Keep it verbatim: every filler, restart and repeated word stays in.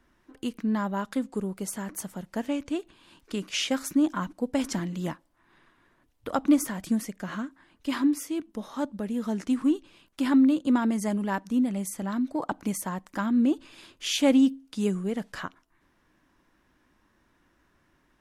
ایک ناواقف گروہ کے ساتھ سفر کر رہے تھے کہ ایک شخص نے آپ کو پہچان لیا تو اپنے ساتھیوں سے کہا کہ ہم سے بہت بڑی غلطی ہوئی کہ ہم نے امام زین العابدین علیہ السلام کو اپنے ساتھ کام میں شریک کیے ہوئے رکھا۔